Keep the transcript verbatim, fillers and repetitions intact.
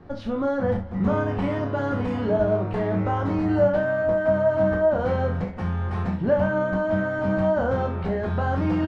Much for money, money can't buy me love, can't buy me love. Love can't buy me love.